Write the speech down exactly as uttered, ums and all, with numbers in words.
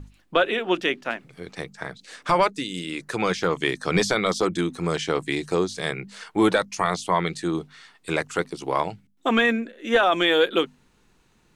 But it will take time. It will take time. How about the commercial vehicle? Nissan also do commercial vehicles, and will that transform into electric as well? I mean, yeah, I mean, look,